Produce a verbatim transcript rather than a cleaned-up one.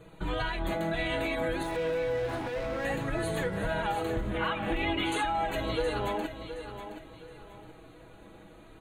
Like the Betty Rooster, Red Rooster crowd. I'm pretty sure that little